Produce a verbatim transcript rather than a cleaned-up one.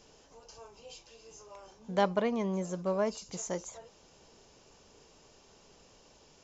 добрынин не забывайте писать